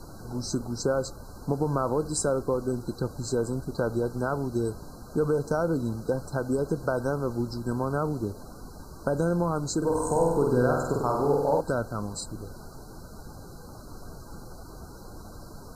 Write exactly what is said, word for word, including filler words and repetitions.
گوشه گوشهش ما با موادی سر و کار داریم که تا پیش از این تو طبیعت نبوده، یا بهتر بگیم در طبیعت بدن و وجود ما نبوده. بدن ما همیشه با خاک و درخت و هوا و آب در تماس بوده.